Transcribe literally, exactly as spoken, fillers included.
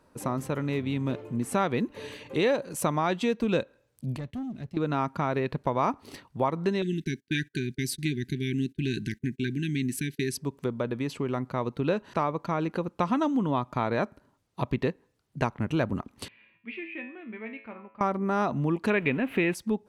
සංසරණය වීම නිසාවෙන් එය සමාජය තුළ ගැටුම් ඇතිවන ආකාරයට පවා වර්ධනය වුණු තත්ත්වයක් පසුගිය වකවානුව තුළ දක්නට ලැබුණ. මේ නිසා Facebook වෙබ් අඩවිය ශ්‍රී ලංකාව තුළ తాවකාලිකව තහනම් වුණු ආකාරයත් අපිට දක්නට ලැබුණා. විශේෂයෙන්ම මෙවැනි කරුණු කාරණා මුල් කරගෙන Facebook